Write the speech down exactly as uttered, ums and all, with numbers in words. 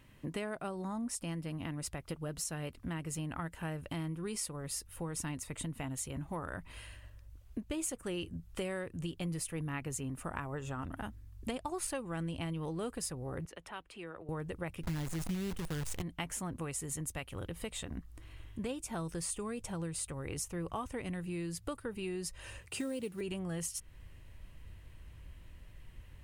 They're a long-standing and respected website, magazine, archive, and resource for science fiction, fantasy, and horror. Basically, they're the industry magazine for our genre. They also run the annual Locus Awards, a top-tier award that recognizes new, diverse, and excellent voices in speculative fiction. They tell the storyteller's stories through author interviews, book reviews, curated reading lists,